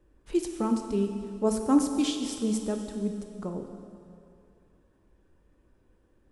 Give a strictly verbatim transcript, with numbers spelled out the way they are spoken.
His front teeth was conspicuously studded with gold.